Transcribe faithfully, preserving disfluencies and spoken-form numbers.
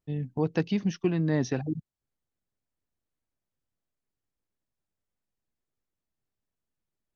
إيه، هو التكييف مش كل الناس الحقيقة.